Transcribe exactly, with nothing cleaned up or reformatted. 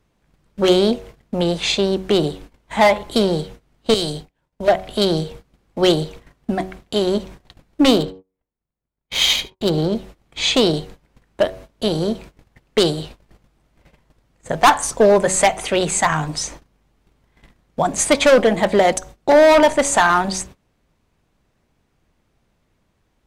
we, me, she, be, her, e, he, what, e, we, m, e, me, sh, e, she, but, e, be. So that's all the set three sounds. Once the children have learnt all of the sounds,